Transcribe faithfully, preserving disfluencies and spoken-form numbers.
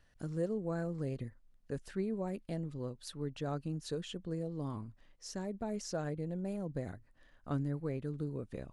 A little while later, the three white envelopes were jogging sociably along, side by side in a mailbag, on their way to Louisville.